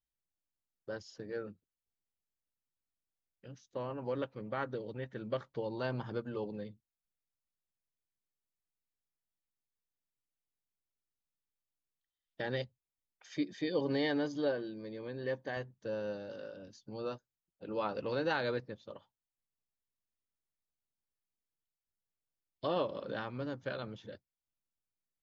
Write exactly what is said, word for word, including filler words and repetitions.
بس كده. يا اسطى انا بقول لك من بعد اغنيه البخت والله ما حابب له اغنيه. يعني في في اغنيه نازله من يومين اللي هي بتاعت آه، اسمه ده الوعد، الاغنيه دي عجبتني بصراحه. اه دي عامه فعلا مش راب.